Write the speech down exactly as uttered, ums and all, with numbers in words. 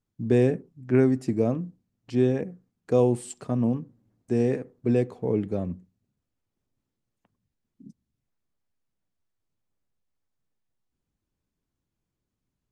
B. Gravity Gun, C. Gauss Cannon, D. Black Hole Gun.